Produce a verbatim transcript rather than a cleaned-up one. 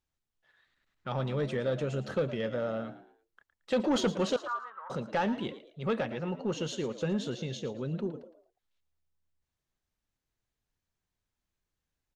然后你会觉得就是特别的，这故事不是很干瘪，你会感觉他们故事是有真实性，是有温度的。